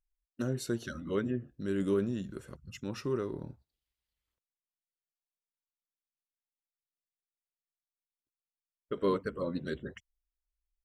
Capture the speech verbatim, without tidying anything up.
Ah oui, c'est vrai qu'il y a un grenier. Mais le grenier, il doit faire vachement chaud là-haut, hein. T'as pas, t'as pas envie de mettre la clim.